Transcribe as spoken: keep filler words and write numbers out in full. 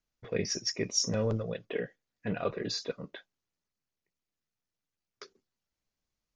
Places get snow in the winter and others don't.